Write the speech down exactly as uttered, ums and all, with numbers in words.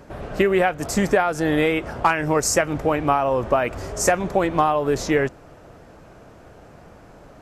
Here we have the two thousand eight Iron Horse seven point model of bike. seven point model this year.